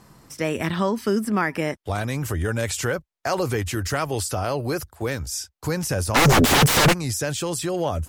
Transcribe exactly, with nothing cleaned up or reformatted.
Stay at Whole Foods Market. Planning for your next trip? Elevate your travel style with Quince. Quince has all the jet-setting essentials you'll want